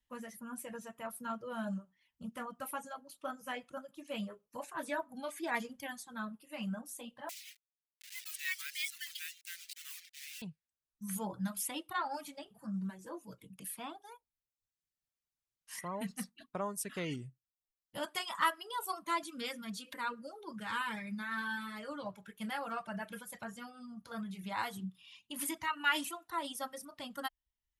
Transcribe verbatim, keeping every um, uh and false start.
coisas financeiras até o final do ano. Então, eu tô fazendo alguns planos aí pro ano que vem. Eu vou fazer alguma viagem internacional ano que vem. Não sei pra Vou. Não sei pra onde nem quando, mas eu vou. Tem que ter fé, né? Pra onde, pra onde você quer ir? Eu tenho a minha vontade mesmo é de ir pra algum lugar na Europa, porque na Europa dá pra você fazer um plano de viagem e visitar mais de um país ao mesmo tempo, né?